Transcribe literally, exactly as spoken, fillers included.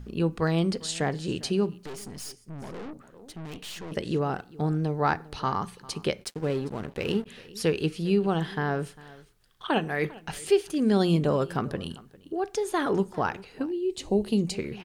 your brand strategy to your business model to make sure that you are on the right path to get to where you want to be. So if you want to have, I don't know, a fifty million dollars company, what does that look like? Who are you talking to?